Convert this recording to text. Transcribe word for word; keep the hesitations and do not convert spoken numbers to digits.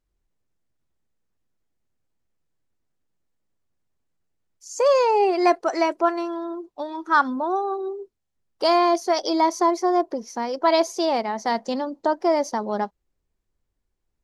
Sí, le, po- le ponen un jamón, queso y la salsa de pizza y pareciera, o sea, tiene un toque de sabor. a-